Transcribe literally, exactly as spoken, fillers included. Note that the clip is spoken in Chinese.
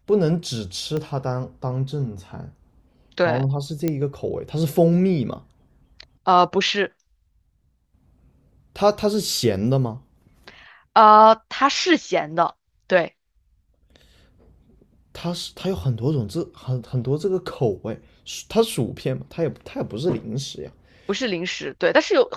不能只吃它当当正餐。然后对，它是这一个口味，它是蜂蜜嘛？呃，不是，它它是咸的吗？呃，它是咸的，对，它是它有很多种这很很多这个口味，它薯片嘛，它也它也不是零食呀。不是零食，对，但是有